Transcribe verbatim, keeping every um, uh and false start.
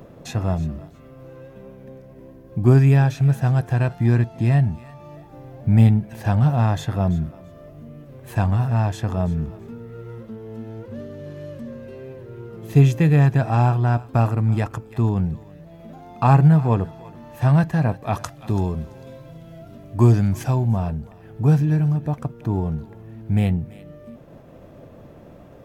Şygam. Göz ýaşymy saňa tarap ýöretdiýän, men saňa aşygam, saňa aşygam. Secdegäde ağlap bagrym ýakypdyn, arna bolup saňa tarap akypdyn. Gözüm sawman, gözleriňe bakypdyn, men